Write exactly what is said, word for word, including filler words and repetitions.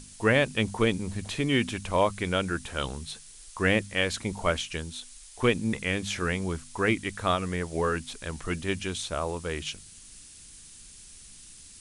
Grant and Quentin continued to talk in undertones, Grant asking questions, Quentin answering with great economy of words and prodigious salivation.